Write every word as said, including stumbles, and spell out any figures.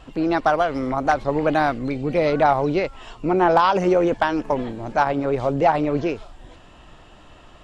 P ना पारबार मतलब सब बेना गुटे एडा हो जे मना लाल हे ये पान को होता है ये हल्दिया है ये